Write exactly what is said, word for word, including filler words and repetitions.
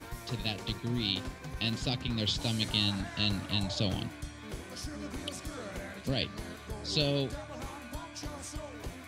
to that degree and sucking their stomach in and, and so on. Right. So